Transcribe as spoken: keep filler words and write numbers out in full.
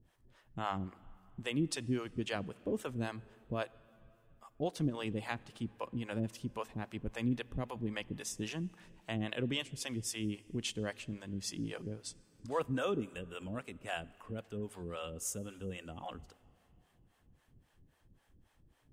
Um, they need to do a good job with both of them, but ultimately they have to keep, you know, they have to keep both happy, but they need to probably make a decision, and it'll be interesting to see which direction the new C E O goes. Worth noting that the market cap crept over uh, seven billion dollars.